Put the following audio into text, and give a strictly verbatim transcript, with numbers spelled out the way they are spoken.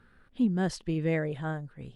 He must be very hungry.